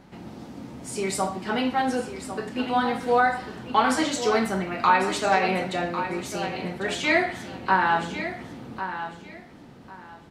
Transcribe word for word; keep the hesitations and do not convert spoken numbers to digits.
see yourself becoming friends with, with the people on your floor, honestly just join something. Like I wish that I had joined the grief scene in the first year. Um, um,